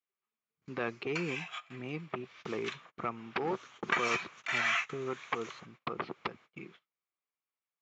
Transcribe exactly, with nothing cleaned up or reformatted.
The game may be played from both first and third-person perspectives.